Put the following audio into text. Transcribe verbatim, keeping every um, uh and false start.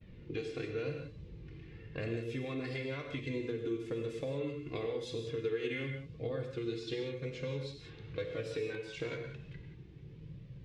just like that. And if you want to hang up, you can either do it from the phone or also through the radio or through the streaming controls by pressing next track.